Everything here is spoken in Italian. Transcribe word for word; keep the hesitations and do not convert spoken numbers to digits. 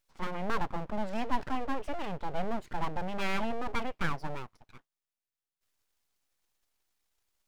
fanno in modo conclusivo il coinvolgimento dei muscoli addominali in modalità isometrica.